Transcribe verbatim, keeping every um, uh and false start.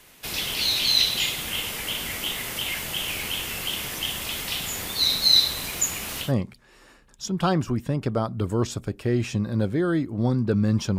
Think. Sometimes we think about diversification in a very one-dimensional